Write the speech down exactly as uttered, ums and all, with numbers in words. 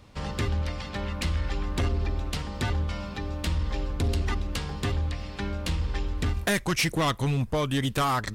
Eccoci qua con un po' di ritardo